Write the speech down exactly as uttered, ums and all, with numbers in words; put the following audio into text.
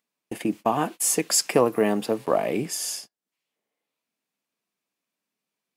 if he bought six kilograms of rice,